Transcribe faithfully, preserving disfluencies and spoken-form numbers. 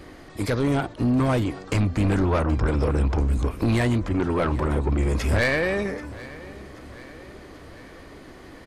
En Cataluña no hay en primer lugar un problema de orden público, ni hay en primer lugar un problema de convivencia. ¿Eh?